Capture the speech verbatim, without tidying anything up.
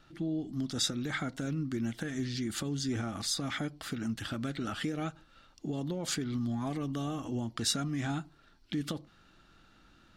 متسلحة بنتائج فوزها الساحق في الانتخابات الأخيرة وضعف المعارضة وانقسامها لتطبيق